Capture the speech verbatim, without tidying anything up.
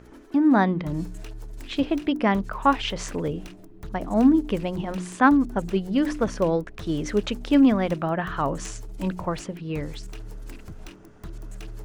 In London, she had begun cautiously by only giving him some of the useless old keys which accumulate about a house in course of years.